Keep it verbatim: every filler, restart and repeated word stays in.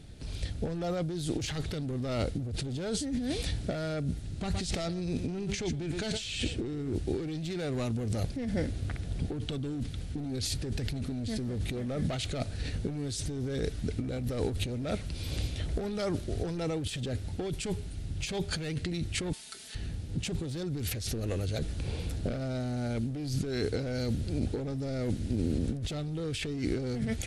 Onlara biz Uşak'tan burada götüreceğiz. Hı hı. Ee, Pakistan'ın çok birkaç e, öğrenciler var burada. Hı hı. Orta Doğu Üniversite, Teknik Üniversitesi'nde okuyorlar. Başka üniversitelerde okuyorlar. Onlar onlara uçacak. O çok çok renkli, çok çok özel bir festival olacak. Ee, biz de e, orada canlı şey e,